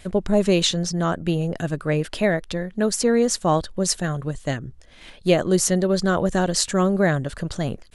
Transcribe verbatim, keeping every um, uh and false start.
simple privations not being of a grave character, no serious fault was found with them. Yet Lucinda was not without a strong ground of complaint.